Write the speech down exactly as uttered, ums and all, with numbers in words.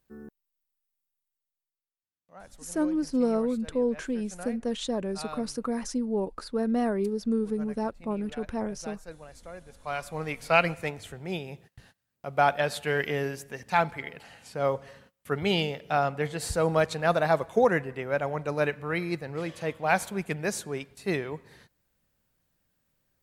The sun was low and tall trees sent their shadows across the grassy walks where Mary was moving without bonnet or parasol. As I said when I started this class, one of the exciting things for me about Esther is the time period. So for me, um, there's just so much, and now that I have a quarter to do it, I wanted to let it breathe and really take last week and this week too